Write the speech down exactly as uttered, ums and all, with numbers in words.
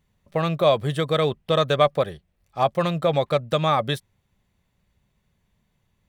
ଆପଣଙ୍କ ଅଭିଯୋଗର ଉତ୍ତର ଦେବା ପରେ ଆପଣଙ୍କ ମକଦ୍ଦମା ଆବିସ୍